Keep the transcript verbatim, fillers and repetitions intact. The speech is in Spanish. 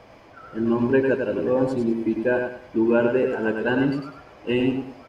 El nombre catalán significa "lugar de alacranes" en